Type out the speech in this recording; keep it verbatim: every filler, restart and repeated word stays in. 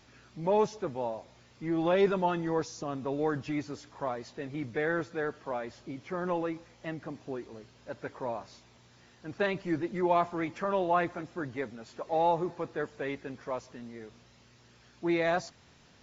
Most of all, you lay them on your Son, the Lord Jesus Christ, and He bears their price eternally and completely at the cross. And thank you that you offer eternal life and forgiveness to all who put their faith and trust in you. We ask